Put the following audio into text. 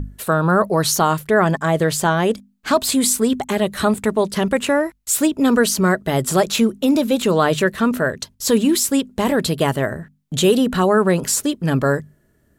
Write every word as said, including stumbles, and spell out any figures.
Firmer or softer on either side? Helps you sleep at a comfortable temperature? Sleep Number Smart Beds let you individualize your comfort, so you sleep better together. J D Power ranks Sleep Number